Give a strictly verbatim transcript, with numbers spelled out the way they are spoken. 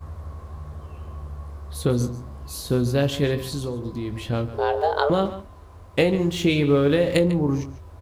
Söz, Sözler Şerefsiz Oldu diye bir şarkı vardı ama en şeyi böyle en vurucu